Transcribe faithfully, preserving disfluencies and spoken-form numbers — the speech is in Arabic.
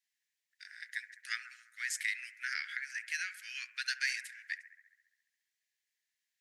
آه، كانت بتعامله كويس كأنه ابنها أو حاجة زي كده، فهو بدأ بقى يقتل الباقي.